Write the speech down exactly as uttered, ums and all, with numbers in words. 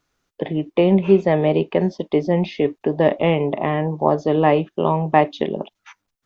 retained his American citizenship to the end and was a lifelong bachelor.